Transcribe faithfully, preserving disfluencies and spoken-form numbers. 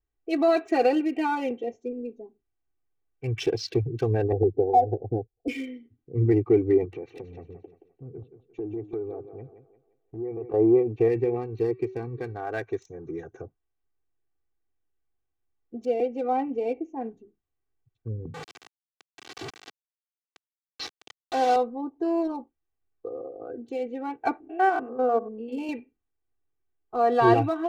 ये बहुत सरल भी था और इंटरेस्टिंग भी था। इंटरेस्टिंग तो मैं नहीं कहूँगा। बिल्कुल भी इंटरेस्टिंग नहीं। अ, चलिए कोई बात नहीं। ये बताइए जय जवान जय किसान का नारा किसने दिया था? जय जवान जय किसान की? हुँ। अ, वो तो अ, जय जवान अपना अ, ये अ, लाल ला बहा